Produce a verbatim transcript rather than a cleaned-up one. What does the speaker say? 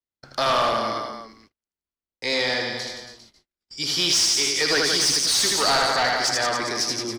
Um, and he's, it, like, he's super out of practice now because he moved